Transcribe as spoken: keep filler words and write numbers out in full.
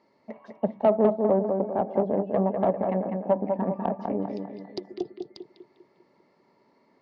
established political captures Democratic and Republican parties.